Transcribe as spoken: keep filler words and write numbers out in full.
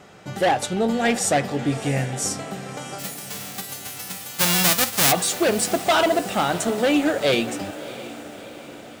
That's when the life cycle begins. The mother frog swims to the bottom of the pond to lay her eggs.